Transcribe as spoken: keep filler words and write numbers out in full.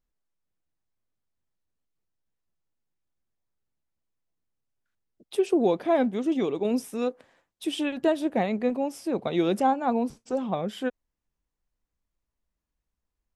就是我看，比如说有的公司，就是但是感觉跟公司有关，有的加拿大公司好像是。